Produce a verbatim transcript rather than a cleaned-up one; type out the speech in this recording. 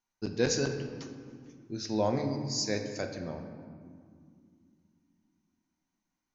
The desert was longing, said Fatima.